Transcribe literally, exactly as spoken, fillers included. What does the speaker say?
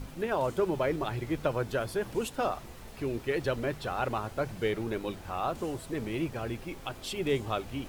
अपने ऑटोमोबाइल माहिर की तवज्जो से खुश था, क्योंकि जब मैं चार माह तक बैरून मुल्क था तो उसने मेरी गाड़ी की अच्छी देखभाल की।